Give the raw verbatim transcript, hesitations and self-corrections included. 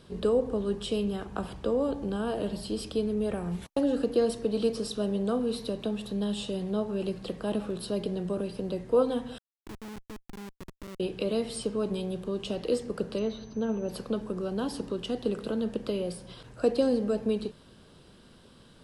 до получения авто на российские номера. Также хотелось поделиться с вами новостью о том, что наши новые электрокары Volkswagen Bora и Hyundai Kona эр эф сегодня не получают эс бэ ка тэ эс, устанавливается кнопка ГЛОНАСС и получают электронный пэ тэ эс. Хотелось бы отметить,